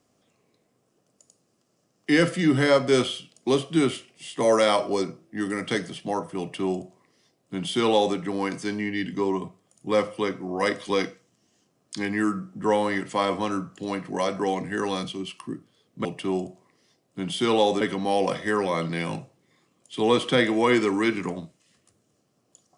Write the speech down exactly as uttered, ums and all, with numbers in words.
if you have this, let's just start out with, you're going to take the Smart Fill tool and seal all the joints. Then you need to go to left click, right click, and you're drawing at five hundred points where I draw in hairline, so it's metal tool, and seal all the, make them all a hairline now. So let's take away the original.